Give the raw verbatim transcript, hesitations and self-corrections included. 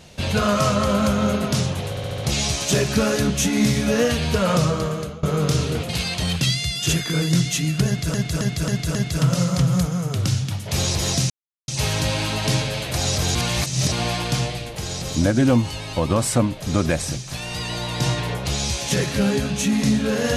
Čekajući vetar, čekajući vetar. Nedeljom od osam do deset. Čekajući vetar.